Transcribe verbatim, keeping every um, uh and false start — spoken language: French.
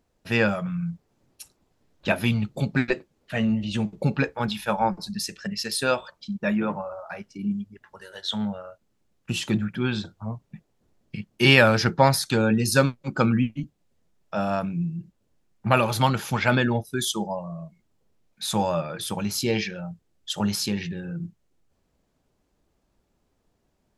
avait, euh, qui avait une complète, enfin, une vision complètement différente de ses prédécesseurs, qui d'ailleurs euh, a été éliminé pour des raisons euh, plus que douteuses, hein. Et euh, je pense que les hommes comme lui, euh, malheureusement, ne font jamais long feu sur, euh, sur, euh, sur les sièges, euh, sur les sièges de,